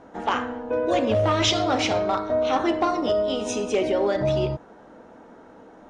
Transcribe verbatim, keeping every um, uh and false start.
法，问你发生了什么，还会帮你一起解决问题。